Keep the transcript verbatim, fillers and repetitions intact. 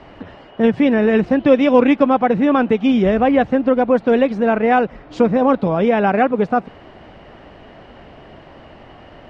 En fin, el, el centro de Diego Rico me ha parecido mantequilla, ¿eh? Vaya centro que ha puesto el ex de la Real Sociedad, bueno, todavía la Real porque está